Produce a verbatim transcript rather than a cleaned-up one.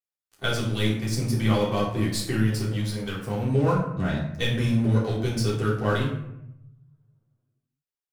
as of late, they seem to be all about the experience of using their phone more, right, and being more open to third party.